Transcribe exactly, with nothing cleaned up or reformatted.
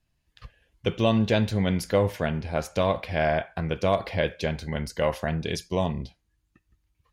The blond gentleman's girlfriend has dark hair and the dark-haired gentleman's girlfriend is blonde.